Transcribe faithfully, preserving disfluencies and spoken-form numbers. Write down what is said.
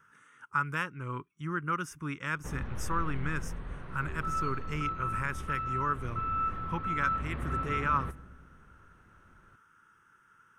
On that note, you were noticeably absent and sorely missed on episode eight of Hashtag the Orville. Hope you got paid for the day off.